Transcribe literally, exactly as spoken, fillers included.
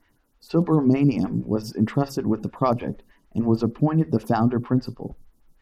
Subramaniam was entrusted with the project and was appointed the founder principal.